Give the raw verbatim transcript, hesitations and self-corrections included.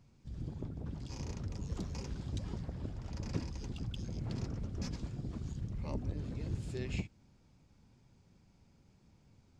Problem is, you get fish.